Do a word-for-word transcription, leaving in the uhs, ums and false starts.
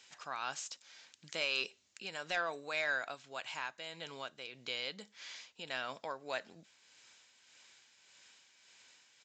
crossed, they, you know, they're aware of what happened and what they did, you know, or what...